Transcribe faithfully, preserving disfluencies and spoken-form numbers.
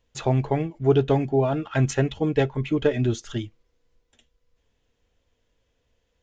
Hongkong wurde Dongguan ein Zentrum der Computerindustrie.